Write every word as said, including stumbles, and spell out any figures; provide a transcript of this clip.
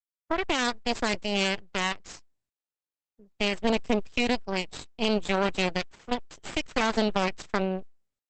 What about this idea that there's been a computer glitch in Georgia that flipped six thousand votes from